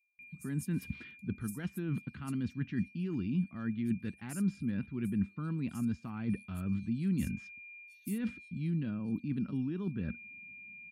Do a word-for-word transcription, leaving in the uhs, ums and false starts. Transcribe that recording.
For instance, the progressive economist Richard Ely argued that Adam Smith would have been firmly on the side of the unions. If you know even a little bit